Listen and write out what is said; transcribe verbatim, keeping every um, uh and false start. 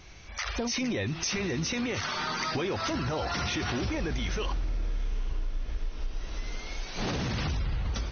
青年千人千面，唯有奋斗是不变的底色。